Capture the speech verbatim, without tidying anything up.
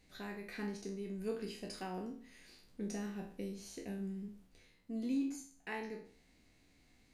Frage, kann ich dem Leben wirklich vertrauen? Und da habe ich ähm, ein Lied eingebaut,